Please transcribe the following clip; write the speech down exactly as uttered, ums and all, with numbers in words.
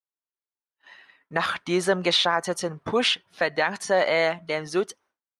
Nach diesem gescheiterten Putsch verdankte er dem Süd